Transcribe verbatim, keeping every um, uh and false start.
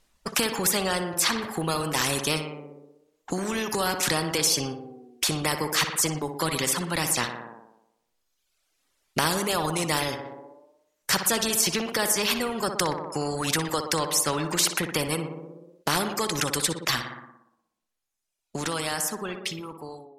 그렇게 고생한 참 고마운 나에게 우울과 불안 대신 빛나고 값진 목걸이를 선물하자. 마흔의 어느 날 갑자기 지금까지 해놓은 것도 없고 이룬 것도 없어 울고 싶을 때는 마음껏 울어도 좋다. 울어야 속을 비우고